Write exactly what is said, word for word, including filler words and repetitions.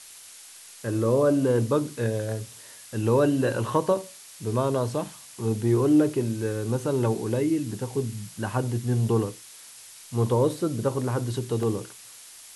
اللي هو ال- البج آه، اللي هو ال- الخطأ بمعنى صح، بيقول لك ال- مثلا لو قليل بتاخد لحد اتنين دولار، متوسط بتاخد لحد ستة دولار.